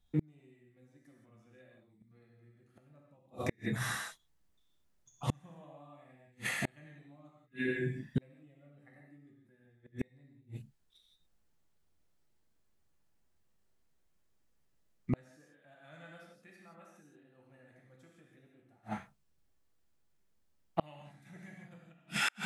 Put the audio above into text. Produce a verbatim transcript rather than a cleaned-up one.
المزيكا البرازيلية أوي ب- ب- بتخلينا نطبق كده. اه يعني أغاني نيمار، لامين يامال، الحاجات دي بت- بتجنني. بس انا نفس تسمع بس ال- الاغنيه لكن ما تشوفش الكليب بتاعها. اه